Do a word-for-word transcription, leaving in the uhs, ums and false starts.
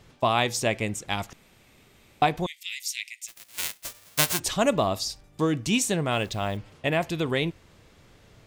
five seconds after. five point five seconds. That's a ton of buffs for a decent amount of time, and after the rain